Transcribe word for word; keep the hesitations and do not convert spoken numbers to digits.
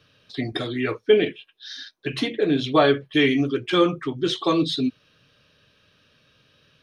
career finished. Pettit and his wife Jane returned to Wisconsin